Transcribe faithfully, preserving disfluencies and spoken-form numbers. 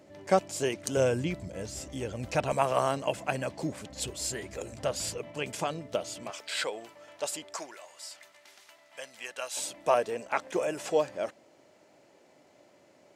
Kattsegler lieben es, ihren Katamaran auf einer Kufe zu segeln. Das bringt Fun, das macht Show, das sieht cool aus. Wenn wir das bei den aktuell vorherrschenden